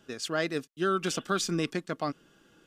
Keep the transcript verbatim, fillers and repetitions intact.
this, right? If you're just a person they picked up on